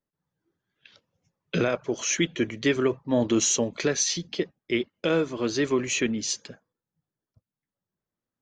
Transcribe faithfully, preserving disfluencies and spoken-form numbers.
La poursuite du développement de sons classiques et œuvres évolutionnistes.